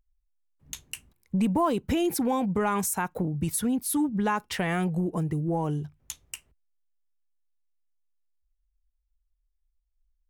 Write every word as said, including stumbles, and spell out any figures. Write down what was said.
The boy paints one brown circle between two black triangles on the wall.